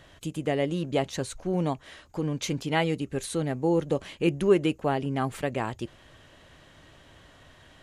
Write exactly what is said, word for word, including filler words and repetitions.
partiti dalla Libia, ciascuno con un centinaio di persone a bordo e due dei quali naufragati.